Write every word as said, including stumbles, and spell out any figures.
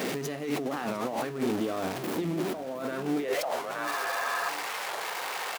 ไม่ใช่ให้กูอ่านแล้วบอกให้มึงอย่างเดียวอ่ะที่มึงโตแล้วนะมึงเรียนจบแล้วนะ